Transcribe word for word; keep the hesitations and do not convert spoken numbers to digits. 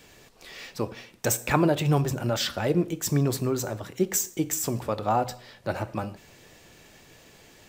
So, das kann man natürlich noch ein bisschen anders schreiben. X minus null ist einfach x, x zum Quadrat, dann hat man